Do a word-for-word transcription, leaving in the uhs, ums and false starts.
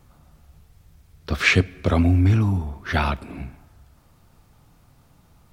To vše pro mou milou žádnu.